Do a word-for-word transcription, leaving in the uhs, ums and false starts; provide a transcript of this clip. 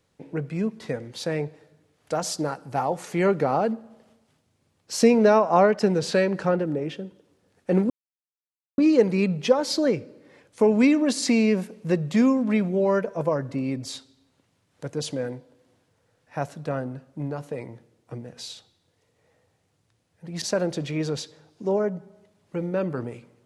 rebuked him, saying, "Dost not thou fear God, seeing thou art in the same condemnation? And we, we indeed justly, for we receive the due reward of our deeds. But this man hath done nothing amiss." And he said unto Jesus, "Lord, remember me